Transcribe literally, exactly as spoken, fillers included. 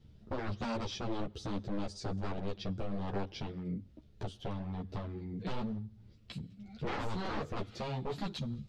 Да, решение последните месеци едва ли не, че бил нарочен, постоянно там е... Мисля, че